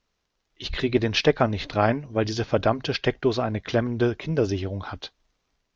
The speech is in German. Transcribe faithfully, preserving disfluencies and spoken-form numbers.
Ich kriege den Stecker nicht rein, weil diese verdammte Steckdose eine klemmende Kindersicherung hat.